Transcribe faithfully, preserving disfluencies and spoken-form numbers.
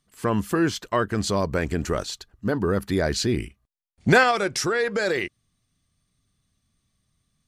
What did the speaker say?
From First Arkansas Bank and Trust, member F D I C. Now to Trey Biddy.